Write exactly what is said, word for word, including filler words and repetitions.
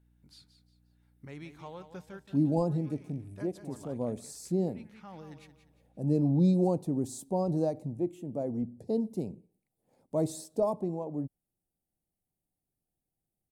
Maybe call it the thirteenth. We want him to convict us of our sin. And then we want to respond to that conviction by repenting, by stopping what we're doing.